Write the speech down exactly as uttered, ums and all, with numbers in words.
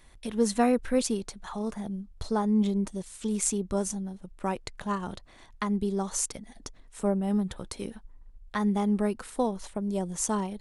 It was very pretty to behold him plunge into the fleecy bosom of a bright cloud and be lost in it for a moment or two, and then break forth from the other side,